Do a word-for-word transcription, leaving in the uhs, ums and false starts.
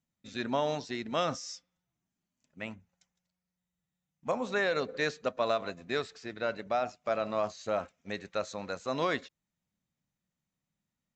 Irmãos e irmãs, amém. Vamos ler o texto da palavra de Deus, que servirá de base para a nossa meditação dessa noite.